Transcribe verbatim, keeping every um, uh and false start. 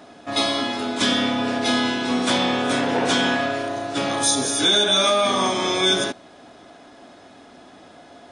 I'm so fed up with